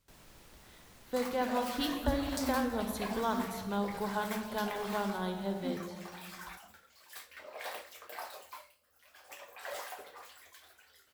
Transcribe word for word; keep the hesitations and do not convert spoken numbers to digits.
Fe gafodd hithau i dangos i blant mewn gwahanol ganolfannau hefyd.